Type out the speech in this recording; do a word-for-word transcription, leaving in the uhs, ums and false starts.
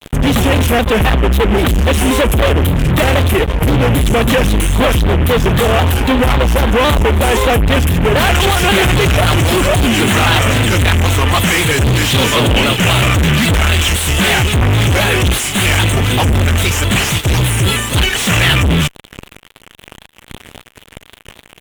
These things have to happen to me, and she's a fighter. Gotta kill, you know this my chest, crush the prison door. The robbers I'm robbing nights like this, but I don't wanna live it down. You have to survive, cause that was on my fingers. This shows I wanna fly. You gotta just snap, you gotta just snap. I wanna taste a piece of like a snap.